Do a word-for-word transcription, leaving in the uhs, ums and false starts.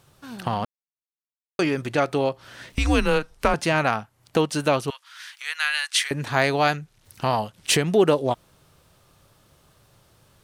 哦，会员比较多，因为呢，大家啦都知道说，原来呢全台湾哦全部的网